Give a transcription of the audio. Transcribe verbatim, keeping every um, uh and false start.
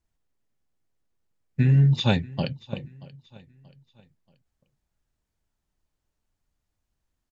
うん、はい、はい、はい、はい。